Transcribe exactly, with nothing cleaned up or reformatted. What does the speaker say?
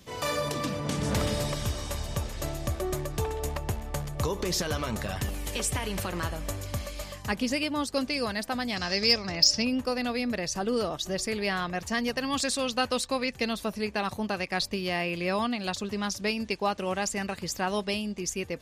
COPE Salamanca. Estar informado. Aquí seguimos contigo en esta mañana de viernes cinco de noviembre. Saludos de Silvia Merchán. Ya tenemos esos datos COVID que nos facilita la Junta de Castilla y León. En las últimas veinticuatro horas se han registrado veintisiete